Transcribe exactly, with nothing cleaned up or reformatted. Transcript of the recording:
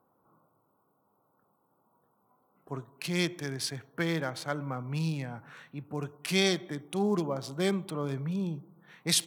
¿Por qué te desesperas, alma mía? ¿Y por qué te turbas dentro de mí? Es